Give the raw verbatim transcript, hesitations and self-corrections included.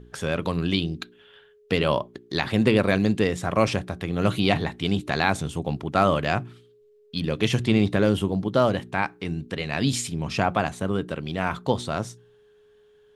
acceder con un link, pero la gente que realmente desarrolla estas tecnologías las tiene instaladas en su computadora, y lo que ellos tienen instalado en su computadora está entrenadísimo ya para hacer determinadas cosas,